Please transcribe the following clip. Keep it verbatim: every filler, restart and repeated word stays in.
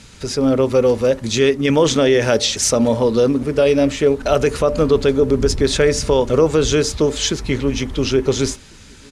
Specjalne rowerowe, gdzie nie można jechać samochodem, wydaje nam się adekwatne do tego, by bezpieczeństwo rowerzystów, wszystkich ludzi, którzy korzystają